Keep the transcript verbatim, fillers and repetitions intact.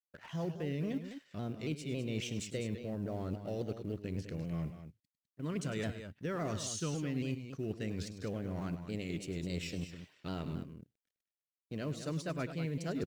helping um, A T A Nation stay informed on all the cool things going on. And let me tell you, there are so many cool things going on in A T A Nation. Um, you know, some stuff I can't even tell you